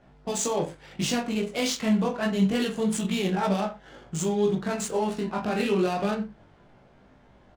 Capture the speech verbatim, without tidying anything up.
Pass auf, ich hatte jetzt echt keinen Bock an den Telefon zu gehen, aber so, du kannst auch auf den Apparillo labern.